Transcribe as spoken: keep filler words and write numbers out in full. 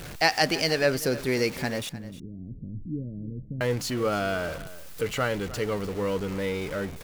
At, at the end of episode three, they kind of yeah, they're trying to uh, they're trying to take over the world, and they are